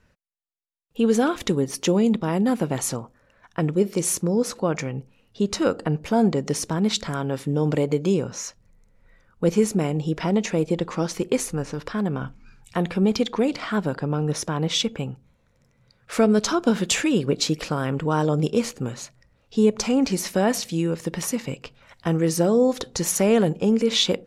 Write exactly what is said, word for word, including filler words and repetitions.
He was afterwards joined by another vessel, and with this small squadron he took and plundered the Spanish town of Nombre de Dios. With his men he penetrated across the Isthmus of Panama and committed great havoc among the Spanish shipping. From the top of a tree which he climbed while on the isthmus, he obtained his first view of the Pacific and resolved to sail an English ship